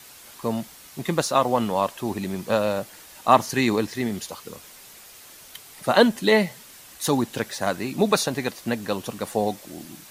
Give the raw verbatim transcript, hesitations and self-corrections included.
يمكن بس آر واحد وآر اثنين اللي مم... آه... آر ثلاثة وإل ثلاثة مين مستخدمه. فأنت ليه تسوي التريكس هذه؟ مو بس أن تقدر تتنقل وترقى فوق